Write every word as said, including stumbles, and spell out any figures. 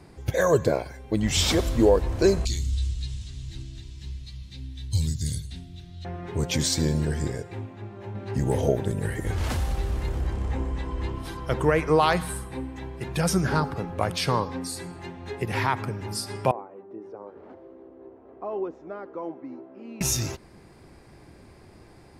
paradigm, when you shift your thinking, only then what you see in your head, you will hold in your head. A great life, it doesn't happen by chance. It happens by design. Oh, it's not gonna be easy.